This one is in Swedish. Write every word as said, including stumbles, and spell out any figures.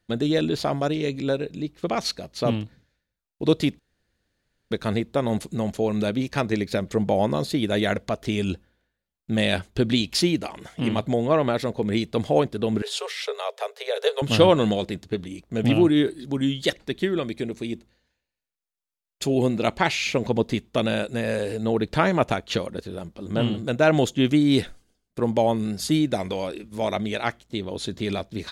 Men det gäller samma regler likförbaskat. Så att, mm. Och då tittar vi kan hitta någon, någon form där vi kan till exempel från banans sida hjälpa till med publiksidan. Mm. I och med att många av de här som kommer hit, de har inte de resurserna att hantera det. De kör mm. normalt inte publik. Men vi mm. vore, ju, vore ju jättekul om vi kunde få hit tvåhundra pers som kom och titta när, när Nordic Time Attack körde till exempel. Men, mm. men där måste ju vi från bansidan då vara mer aktiva och se till att vi